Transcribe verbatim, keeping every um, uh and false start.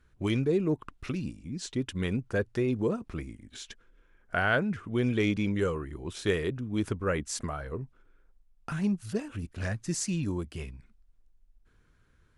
When they looked pleased, it meant that they were pleased. And when Lady Muriel said, with a bright smile, "I'm very glad to see you again,"